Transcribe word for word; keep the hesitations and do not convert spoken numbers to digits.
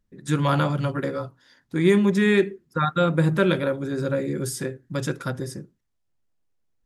जुर्माना भरना पड़ेगा। तो ये मुझे ज्यादा बेहतर लग रहा है, मुझे जरा ये उससे बचत खाते से।